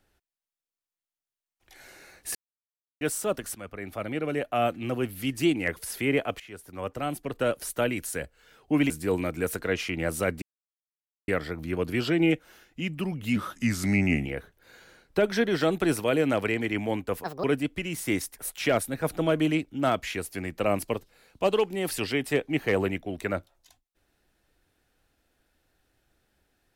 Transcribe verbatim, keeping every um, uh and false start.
Сатексме проинформировали о нововведениях в сфере общественного транспорта в столице. Увеличение сделано для сокращения задержек в его движении и других изменениях. Также рижан призвали на время ремонтов в городе пересесть с частных автомобилей на общественный транспорт. Подробнее в сюжете Михаила Никулкина.